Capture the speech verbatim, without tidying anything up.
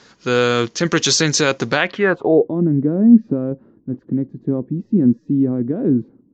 The temperature sensor at the back here, it's all on and going, so let's connect it to our P C and see how it goes.